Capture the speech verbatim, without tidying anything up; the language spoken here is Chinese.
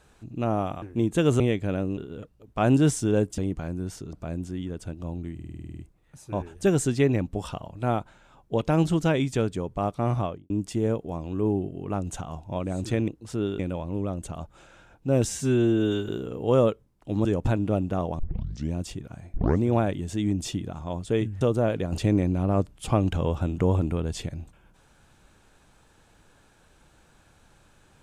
那你这个生意可能百分之十的生意，百分之十、百分之一的成功率。哦，这个时间点不好。那我当初在一九九八刚好迎接网络浪潮，哦，两千四年的网络浪潮，那是我有我们有判断到网络要起来，我另外也是运气啦，哦，所以都在两千年拿到创投很多很多的钱。